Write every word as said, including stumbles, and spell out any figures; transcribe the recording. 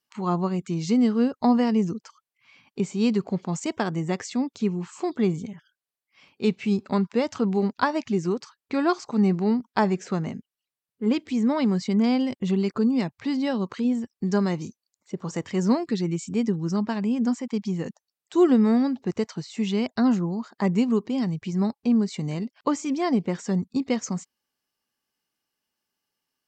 pour avoir été généreux envers les autres. Essayez de compenser par des actions qui vous font plaisir. Et puis, on ne peut être bon avec les autres que lorsqu'on est bon avec soi-même. L'épuisement émotionnel, je l'ai connu à plusieurs reprises dans ma vie. C'est pour cette raison que j'ai décidé de vous en parler dans cet épisode. Tout le monde peut être sujet un jour à développer un épuisement émotionnel, aussi bien les personnes hypersensibles